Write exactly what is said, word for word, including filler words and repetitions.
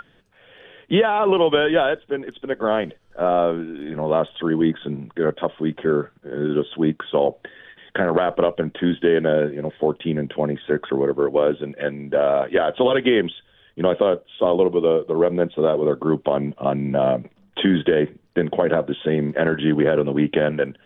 Yeah, a little bit. Yeah, it's been it's been a grind. Uh, you know, last three weeks and get a tough week here this week. So kind of wrap it up on Tuesday in a you know fourteen and twenty-six or whatever it was. And and uh, yeah, it's a lot of games. You know, I thought saw a little bit of the, the remnants of that with our group on on uh, Tuesday. Didn't quite have the same energy we had on the weekend, and